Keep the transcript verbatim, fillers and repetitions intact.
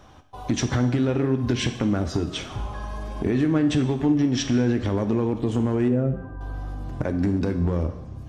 কিছু খানকিলারের উদ্দেশ্যে একটা মেসেজ। এই যে মানুষের গোপন জিনিস যে খেলাধুলা করতেছো না ভাইয়া, একদিন দেখবা